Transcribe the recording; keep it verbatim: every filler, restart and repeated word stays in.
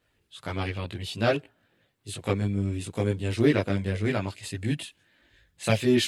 Ils sont quand même arrivés en demi-finale. Ils ont quand même, ils ont quand même bien joué. Il a quand même bien joué. Il a marqué ses buts. Ça fait,